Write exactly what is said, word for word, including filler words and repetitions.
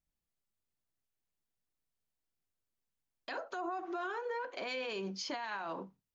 Eu tô roubando. Ei, tchau.